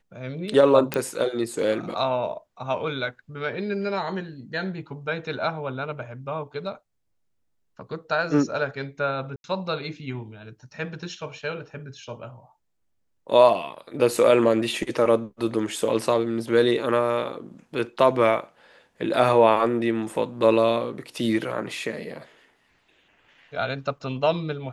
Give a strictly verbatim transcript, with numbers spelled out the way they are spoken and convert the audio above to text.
فاهمني؟ يلا انت طب اسألني سؤال بقى. اه هقول لك، بما ان ان انا عامل جنبي كوبايه القهوه اللي انا بحبها وكده، فكنت عايز مم. اسالك انت بتفضل ايه فيهم؟ يعني انت تحب تشرب شاي ولا تحب تشرب قهوه؟ اه ده سؤال ما عنديش فيه تردد، ومش سؤال صعب بالنسبة لي انا. بالطبع القهوة عندي مفضلة بكتير عن الشاي يعني. يعني انت بتنضم